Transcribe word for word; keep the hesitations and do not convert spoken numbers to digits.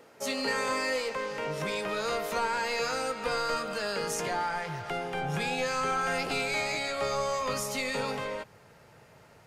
Tonight we will fly above the sky. We are heroes too.